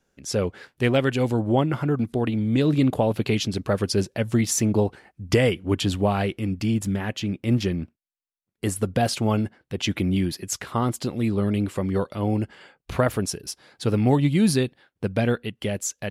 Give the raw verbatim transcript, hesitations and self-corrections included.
So they leverage over one hundred forty million qualifications and preferences every single day, which is why Indeed's matching engine is the best one that you can use. It's constantly learning from your own preferences. So the more you use it, the better it gets at